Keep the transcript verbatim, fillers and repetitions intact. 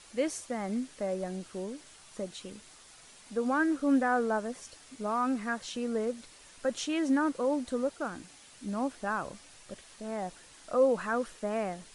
"This then, fair young fool," said she, "the one whom thou lovest, long hath she lived, but she is not old to look on, nor foul, but fair, oh how fair!